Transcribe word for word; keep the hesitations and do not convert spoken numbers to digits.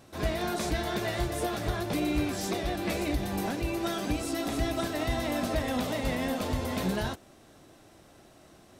אני מרגיש את זה בלב ואומר